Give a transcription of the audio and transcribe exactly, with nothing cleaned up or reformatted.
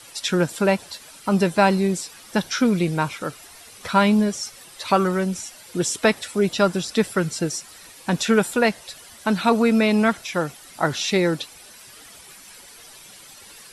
is to reflect on the values that truly matter: kindness, tolerance, respect for each other's differences, and to reflect on how we may nurture our shared